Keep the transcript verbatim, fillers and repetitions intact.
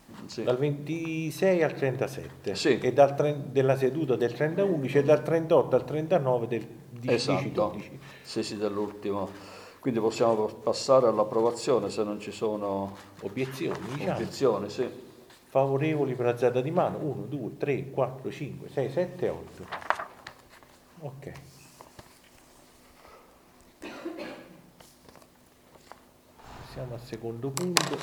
Sì. Dal ventisei al trentasette sì. e dal tre, della seduta del trenta undici e dal trentotto al trentanove del dieci dodici. Sì, sì, dell'ultimo. Quindi possiamo passare all'approvazione se non ci sono obiezioni. Diciamo. Obiezioni, sì. Favorevoli per alzata di mano uno, due, tre, quattro, cinque, sei, sette, otto. Ok. Passiamo al secondo punto.